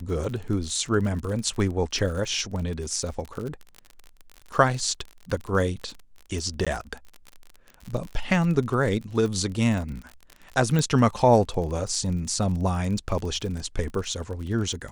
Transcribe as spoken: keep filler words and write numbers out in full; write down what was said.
good, whose remembrance we will cherish when it is sepulchred. Christ the Great is dead. But Pan the Great lives again, as Mister McCall told us in some lines published in this paper several years ago.